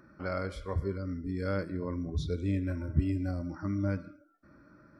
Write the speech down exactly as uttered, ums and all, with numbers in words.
على أشرف الأنبياء والمرسلين نبينا محمد